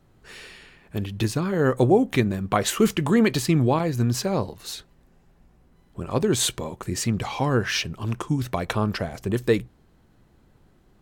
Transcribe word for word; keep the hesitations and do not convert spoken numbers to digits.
and desire awoke in them by swift agreement to seem wise themselves. When others spoke, they seemed harsh and uncouth by contrast, and if they